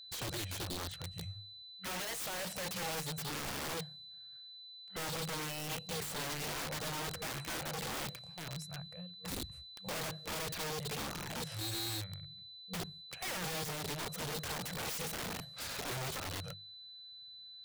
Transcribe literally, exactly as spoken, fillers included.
Słuchaj się matchmaking. The best life that was in Thailand. Probably euphoria or the look back at it like, no, it's not good. What a, what a time to be alive. Mm. Try to realize anything outside of controversies on it. I was out of it.